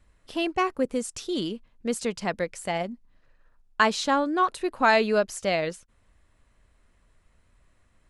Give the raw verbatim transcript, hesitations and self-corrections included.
came back with his tea, Mister Tebrick said. I shall not require you upstairs.